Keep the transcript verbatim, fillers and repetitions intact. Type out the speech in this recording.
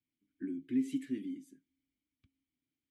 Le Plessis-Trévise.